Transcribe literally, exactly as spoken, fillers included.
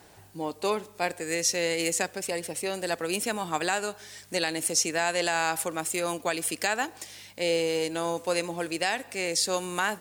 motor, parte de, ese, de esa especialización de la provincia. Hemos hablado de la necesidad de la formación cualificada. Eh, no podemos olvidar que son más